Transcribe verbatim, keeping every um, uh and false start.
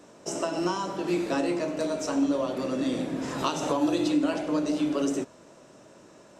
असताना तुम्ही कार्यकर्त्याला चांगलं वागवलं नाही. आज काँग्रेसची राष्ट्रवादीची परिस्थिती